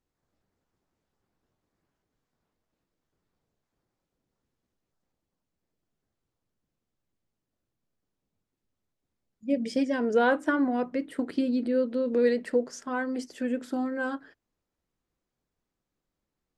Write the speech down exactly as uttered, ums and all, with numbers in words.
Ya bir şey diyeceğim. Zaten muhabbet çok iyi gidiyordu. Böyle çok sarmıştı çocuk sonra.